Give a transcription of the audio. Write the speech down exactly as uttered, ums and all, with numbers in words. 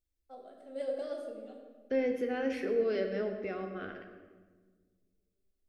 好吧，他没有告诉你啊。对，其他的食物也没有标嘛。